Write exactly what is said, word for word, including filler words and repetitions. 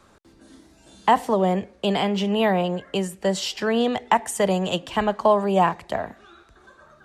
Effluent in engineering is the stream exiting a chemical reactor.